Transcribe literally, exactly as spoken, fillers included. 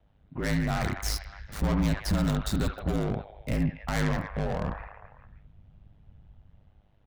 Granites, forming a tunnel to the core and iron ore.